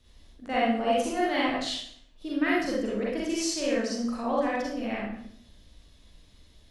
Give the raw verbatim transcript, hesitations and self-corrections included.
Then, lighting a match, he mounted the rickety stairs and called out again.